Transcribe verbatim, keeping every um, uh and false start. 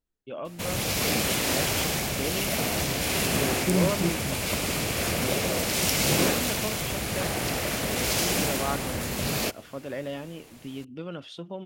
يقدر تاني هو بعض أفراد العيلة يعني بيجبروا نفسهم